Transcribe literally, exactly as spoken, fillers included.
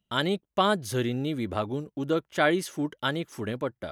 आनीक पांच झरींनी विभागून उदक चाळीस फूट आनीक फुडें पडटा.